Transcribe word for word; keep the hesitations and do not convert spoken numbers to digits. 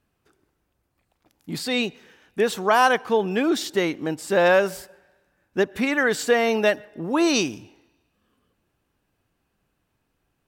You see, this radical new statement says that Peter is saying that we,